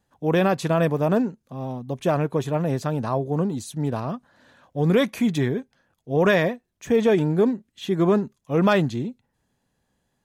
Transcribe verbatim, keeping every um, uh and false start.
올해나 지난해보다는 어, 높지 않을 것이라는 예상이 나오고는 있습니다. 오늘의 퀴즈, 올해 최저임금 시급은 얼마인지